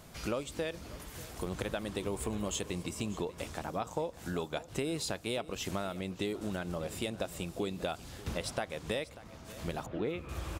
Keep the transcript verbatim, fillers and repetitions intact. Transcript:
Cloyster, concretamente creo que fueron unos setenta y cinco escarabajos. Los gasté, saqué aproximadamente unas novecientas cincuenta Stacked Deck, me la jugué.